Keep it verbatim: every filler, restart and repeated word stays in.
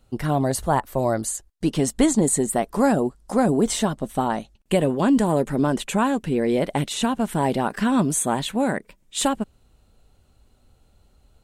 commerce platforms. Because businesses that grow, grow with Shopify. Get a one dollar per month trial period at shopify dot com slash work. Shopify.